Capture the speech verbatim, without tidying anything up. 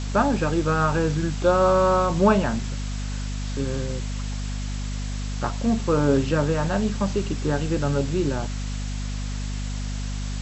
ben, j'arrive à un résultat moyen. Par contre, euh, j'avais un ami français qui était arrivé dans notre ville à